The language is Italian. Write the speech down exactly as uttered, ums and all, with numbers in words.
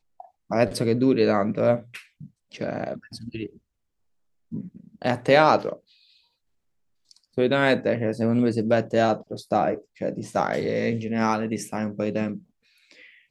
Ma penso che duri tanto, eh. Cioè, penso duri... È a teatro. Solitamente, cioè, secondo me se vai a teatro stai, cioè ti stai, e in generale ti stai un po' di tempo.